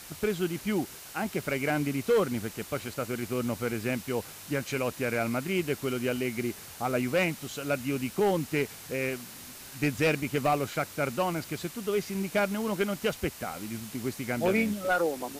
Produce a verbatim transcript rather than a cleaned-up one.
ha preso di più anche fra i grandi ritorni, perché poi c'è stato il ritorno per esempio di Ancelotti al Real Madrid, quello di Allegri alla Juventus, l'addio di Conte, eh, De Zerbi che va allo Shakhtar Donetsk. Se tu dovessi indicarne uno che non ti aspettavi di tutti questi cambiamenti. Mourinho alla Roma,